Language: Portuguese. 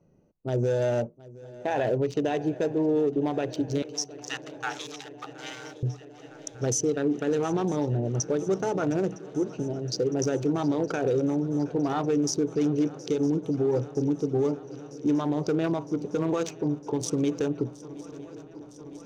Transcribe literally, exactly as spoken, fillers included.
Mas, é, cara, eu vou te dar a dica do, de uma batidinha que você tentar vai ser, vai, vai levar mamão, né? Mas pode botar a banana, que curte, né? Não sei, mas a de mamão, cara, eu não, não tomava e me surpreendi porque é muito boa, ficou muito boa. E o mamão também é uma fruta que eu não gosto de consumir tanto